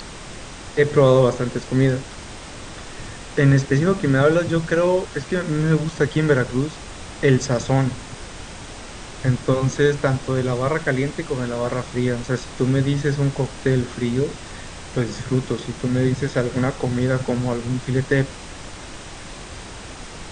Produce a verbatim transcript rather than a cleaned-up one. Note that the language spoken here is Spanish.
He probado bastantes comidas. En específico que me hablas, yo creo, es que a mí me gusta aquí en Veracruz el sazón. Entonces, tanto de la barra caliente como de la barra fría. O sea, si tú me dices un cóctel frío, pues disfruto. Si tú me dices alguna comida como algún filete